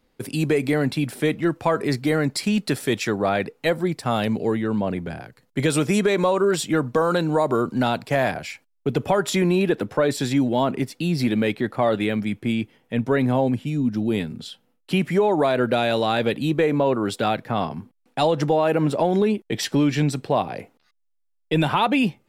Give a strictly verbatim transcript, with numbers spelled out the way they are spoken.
With eBay Guaranteed Fit, your part is guaranteed to fit your ride every time or your money back. Because with eBay Motors, you're burning rubber, not cash. With the parts you need at the prices you want, it's easy to make your car the M V P and bring home huge wins. Keep your ride or die alive at ebay motors dot com. Eligible items only, exclusions apply. In the hobby,